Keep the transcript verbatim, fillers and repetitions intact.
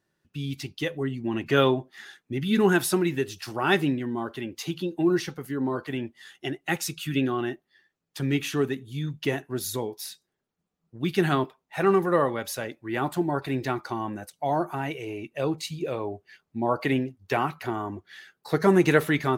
be to get where you want to go. Maybe you don't have somebody that's driving your marketing, taking ownership of your marketing and executing on it to make sure that you get results. We can help. Head on over to our website, rialto marketing dot com. That's R I A L T O marketing dot com. Click on the Get a Free Consultation